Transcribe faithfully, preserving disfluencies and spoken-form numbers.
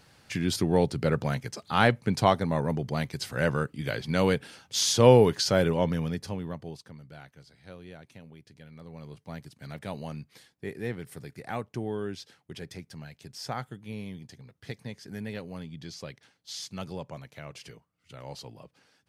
introduce the world to better blankets. I've been talking about Rumble blankets forever. You guys know it. So excited. Oh, man, when they told me Rumble was coming back, I was like, hell yeah, I can't wait to get another one of those blankets, man. I've got one. They, they have it for, like, the outdoors, which I take to my kids' soccer game. You can take them to picnics. And then they got one that you just, like, snuggle up on the couch, too, which I also love.